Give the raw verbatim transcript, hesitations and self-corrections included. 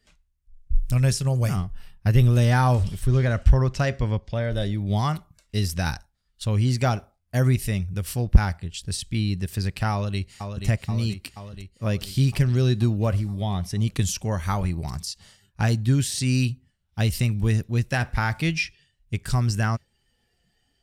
No nice, no white. No. I think Leao, if we look at a prototype of a player that you want, is that. So he's got everything, the full package, the speed, the physicality, quality, technique. Quality, quality, like he can really do what he wants and he can score how he wants. I do see, I think with, with that package, it comes down